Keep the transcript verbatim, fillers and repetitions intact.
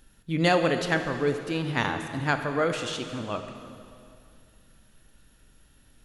You know what a temper Ruth Dean has and how ferocious she can look.